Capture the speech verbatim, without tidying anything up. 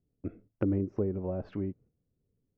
the main slate of last week.